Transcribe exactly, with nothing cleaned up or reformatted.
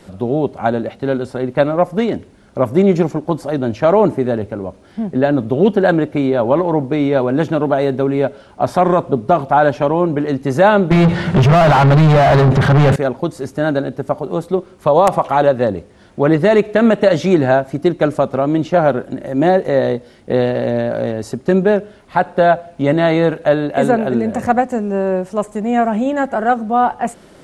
الضغوط على الاحتلال الإسرائيلي كانوا رافضين رافضين يجروا في القدس أيضا. شارون في ذلك الوقت، إلا أن الضغوط الأمريكية والأوروبية واللجنة الرباعية الدولية أصرت بالضغط على شارون بالالتزام بإجراء العملية الانتخابية في القدس استنادا لاتفاق أوسلو، فوافق على ذلك، ولذلك تم تأجيلها في تلك الفترة من شهر سبتمبر حتى يناير. إذن الانتخابات الفلسطينية رهينة الرغبة